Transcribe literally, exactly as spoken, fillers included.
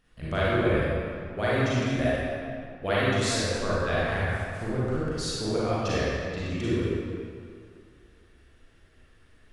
And by the way, why did you do that? Why did you set apart that half? For what purpose? For what object did you do it?